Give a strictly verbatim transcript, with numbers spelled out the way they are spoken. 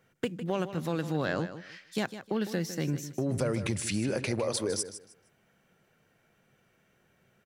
big wallop of olive oil. Yep, all of those things. All very good for you. Okay, what else? What else?